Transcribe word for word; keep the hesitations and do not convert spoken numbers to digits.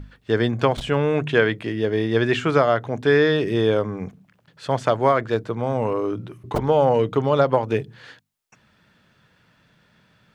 il y avait une tension, qu'il y avait, il y avait, il y avait des choses à raconter et euh, sans savoir exactement euh, comment, comment l'aborder.